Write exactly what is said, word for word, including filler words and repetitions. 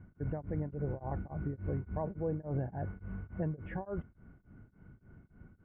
you're dumping into the rock, obviously. You probably know that. And the charge